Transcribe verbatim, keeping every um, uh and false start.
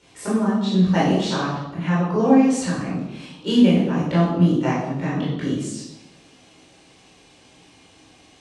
some lunch and plenty of shot, and have a glorious time, even if I don't meet that confounded beast.